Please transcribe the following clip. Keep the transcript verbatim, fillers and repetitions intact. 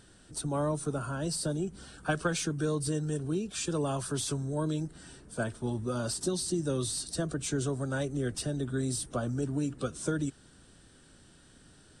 Tomorrow for the high, sunny. High pressure builds in midweek, should allow for some warming. In fact, we'll uh, still see those temperatures overnight near ten degrees by midweek, but thirty.